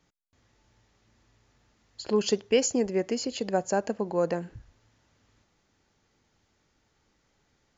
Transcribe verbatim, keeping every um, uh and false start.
слушать песни две тысячи двадцатого года